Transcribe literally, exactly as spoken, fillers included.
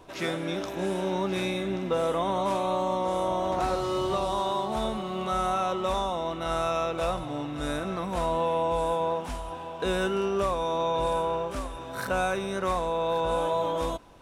که میخونیم برام اللهم لا نعلم منها الا خیرا